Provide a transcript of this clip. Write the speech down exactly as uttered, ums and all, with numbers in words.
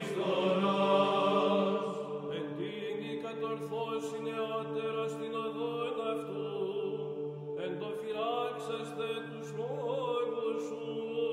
Εντείνει κατορθώσει νεότερα στην οδόν αυτού, εν το φυλάξαστε τους μόνους σου.